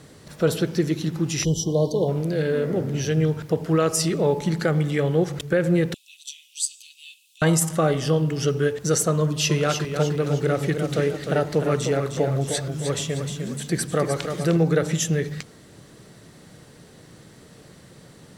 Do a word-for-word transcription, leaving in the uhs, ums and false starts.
W perspektywie kilkudziesięciu lat o e, obniżeniu populacji o kilka milionów. Pewnie to państwa i rządu, żeby zastanowić się, jak tą demografię tutaj ratować, jak pomóc właśnie w tych sprawach demograficznych.